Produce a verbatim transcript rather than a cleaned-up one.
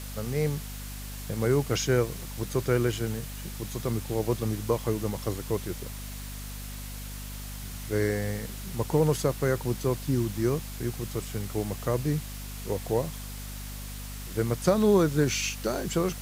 עננים הם היו כאשר הקבוצות האלה, הקבוצות המקורבות למטבח היו גם החזקות יותר. ומקור נוסף היה קבוצות יהודיות, היו קבוצות שנקראו מכבי או הכוח, ומצאנו איזה שתיים, שלוש